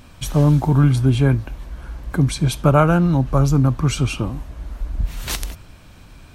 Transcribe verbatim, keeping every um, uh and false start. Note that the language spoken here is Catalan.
Estaven corrulls de gent, com si esperaren el pas d'una processó.